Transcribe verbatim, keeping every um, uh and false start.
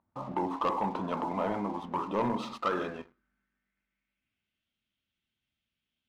был в каком-то необыкновенно возбужденном состоянии.